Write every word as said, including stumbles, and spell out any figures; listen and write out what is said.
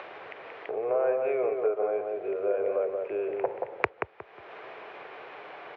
Найди в интернете дизайн ногтей.